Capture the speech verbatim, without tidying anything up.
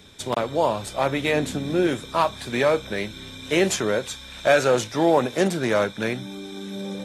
light was, I began to move up to the opening, enter it. As I was drawn into the opening,